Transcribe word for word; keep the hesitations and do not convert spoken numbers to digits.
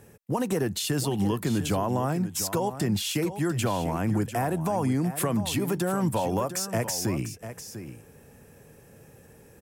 Want to get a chiseled look in the jawline? Sculpt and shape your jawline with added volume from Juvederm Volux X C.